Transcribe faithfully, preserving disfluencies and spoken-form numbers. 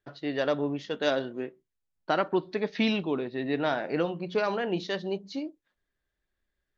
আছে, যারা ভবিষ্যতে আসবে, তারা প্রত্যেকে ফিল করেছে যে না, এরকম কিছু আমরা নিঃশ্বাস নিচ্ছি,